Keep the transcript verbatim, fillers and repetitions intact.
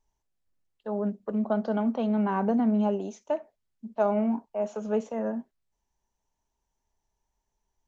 Eu, por enquanto, eu não tenho nada na minha lista. Então, essas vai ser